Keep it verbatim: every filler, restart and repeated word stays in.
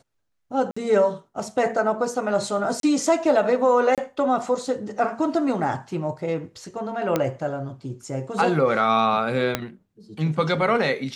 Oddio, aspetta, no, questa me la sono. Sì, sai che l'avevo letto, ma forse raccontami un attimo, che secondo me l'ho letta la notizia. E cosa, Allora, ehm, cosa ci in poche faceva? parole, il